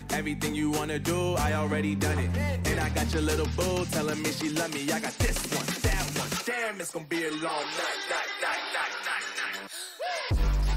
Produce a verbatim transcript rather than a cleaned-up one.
Everything you wanna do, I already done it. And I got your little boo telling me she love me. I got this one, that one. Damn, it's gonna be a long night, night, night, night, night, night.